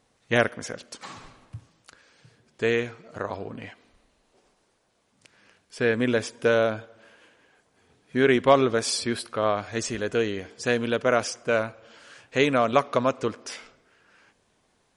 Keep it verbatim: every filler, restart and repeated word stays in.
järgmiselt. Tee rahuni. See, millest Jüri palves just ka esile tõi, see, mille pärast Heina on lakkamatult